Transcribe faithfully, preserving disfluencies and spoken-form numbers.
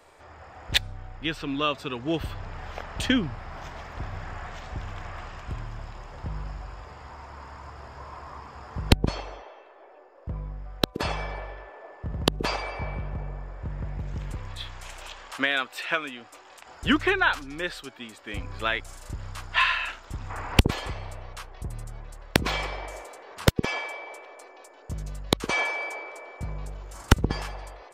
Give some love to the Wolf two. Man, I'm telling you, you cannot miss with these things. Like,